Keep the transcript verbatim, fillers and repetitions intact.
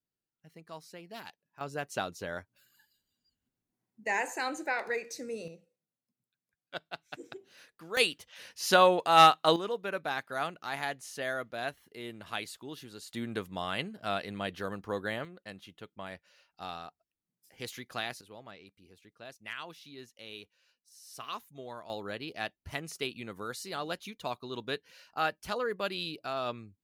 I think I'll say that. How's that sound, Sarah? That sounds about right to me. Great. So uh, a little bit of background. I had Sarah Beth in high school. She was a student of mine uh, in my German program, and she took my uh, history class as well, my A P history class. Now she is a sophomore already at Penn State University. I'll let you talk a little bit. Uh, tell everybody um,